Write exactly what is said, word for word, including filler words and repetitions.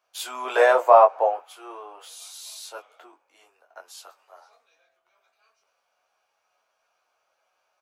Zu le va pong chu satu in an sak hna.